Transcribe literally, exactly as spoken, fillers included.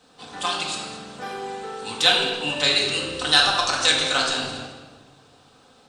cantik sekali. Kemudian pemuda ini ternyata pekerja di kerajaan.